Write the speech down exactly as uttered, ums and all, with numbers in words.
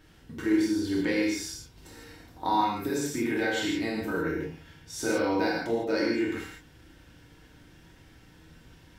produces your bass. On this speaker, it's actually inverted. So that bolt that usually